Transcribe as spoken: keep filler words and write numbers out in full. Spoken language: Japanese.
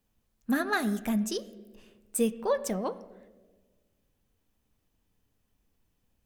まあまあいい感じ？絶好調？